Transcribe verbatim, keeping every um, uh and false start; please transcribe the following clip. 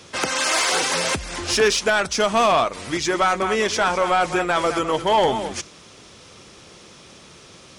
شش در چهار ویژه برنامه شهرآورد نود و نه.